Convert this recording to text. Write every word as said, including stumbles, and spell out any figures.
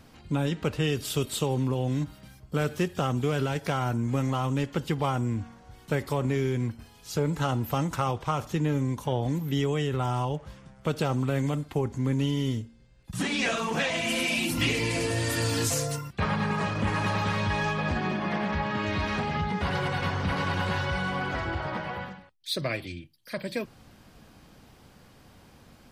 ในประเทศสุดโทรมลงและติดตามด้วยรายการเมืองลาวในปัจจุบันแต่ก่อนอื่นเชิญท่านฟังข่าวภาคที่หนึ่งของ วี โอ เอ ลาวประจำแรงวันพุธมื้อนี้ วี โอ เอ News สบายดีข้าพเจ้า